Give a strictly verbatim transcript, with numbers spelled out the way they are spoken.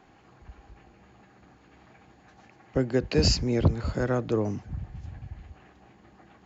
пгт смирных аэродром